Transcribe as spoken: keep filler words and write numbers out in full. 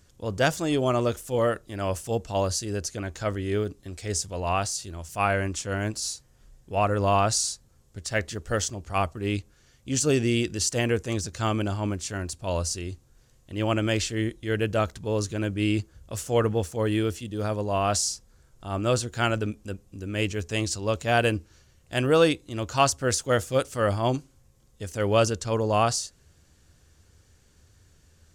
Well, definitely you want to look for, you know, a full policy that's going to cover you in, in case of a loss, you know, fire insurance, water loss, protect your personal property. Usually the, the standard things that come in a home insurance policy. And you want to make sure your deductible is going to be affordable for you if you do have a loss. Um, those are kind of the, the, the major things to look at. And, and really, you know, cost per square foot for a home, if there was a total loss,